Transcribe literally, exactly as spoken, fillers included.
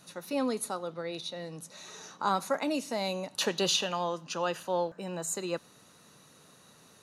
for family celebrations, uh, for anything traditional, joyful in the city of